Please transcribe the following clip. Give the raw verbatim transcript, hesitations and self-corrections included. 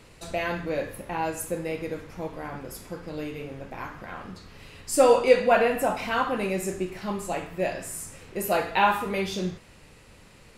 bandwidth as the negative program that's percolating in the background. So it, what ends up happening is it becomes like this. It's like affirmation,